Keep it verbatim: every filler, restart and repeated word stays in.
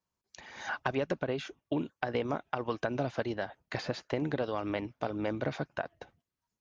Aviat apareix un edema al voltant de la ferida, que s'estén gradualment pel membre afectat.